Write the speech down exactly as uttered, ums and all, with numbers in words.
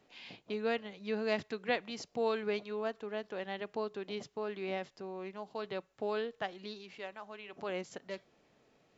you gonna you have to grab this pole when you want to run to another pole to this pole you have to you know hold the pole tightly if you are not holding the pole and the